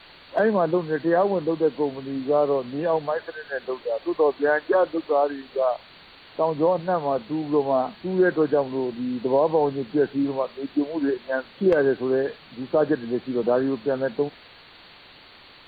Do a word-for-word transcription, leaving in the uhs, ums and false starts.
အဲ့မှာလုပ်နေတရားဝင်လုပ်တဲ့ကုမ္ပဏီကတော့မြေအောင်မိုင်းစနစ်နဲ့လုပ်တာသို့တော်ပြန်ကျလုပ်သားတွေကတောင်ကျောနှံ့မှာတူးပြီးမှတူးတဲ့အတွက်ကြောင့်လို့ဒီသဘာဝပတ်ဝန်းကျင်ပြည့်စည်ပြီးမှမြေကျမှုတွေအများကြီးဖြစ်ရတယ်ဆိုတော့ဒီစားချက်တွေလည်းရှိတော့ဒါတွေကိုပြန်လဲတုံး